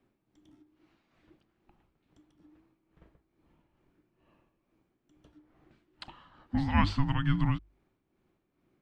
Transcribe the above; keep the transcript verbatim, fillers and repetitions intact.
Здравствуйте, дорогие друзья.